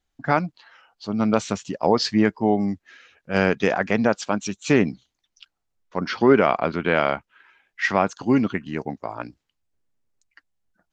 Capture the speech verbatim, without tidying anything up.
kann, sondern dass das die Auswirkung äh, der Agenda zwanzig zehn von Schröder, also der schwarz-grünen Regierung, waren.